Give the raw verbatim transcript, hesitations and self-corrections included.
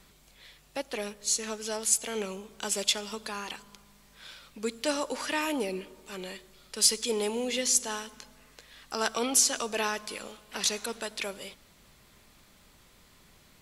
Petr si ho vzal stranou a začal ho kárat. Buď toho uchráněn, pane, to se ti nemůže stát. Ale on se obrátil a řekl Petrovi: